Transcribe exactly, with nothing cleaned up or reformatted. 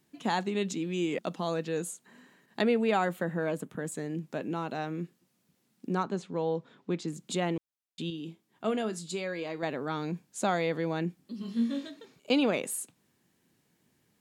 Kathy Najimy apologists. I mean, we are for her as a person, but not um, not this role, which is Jen G. Oh, no, it's Jerry. I read it wrong. Sorry, everyone. Anyways,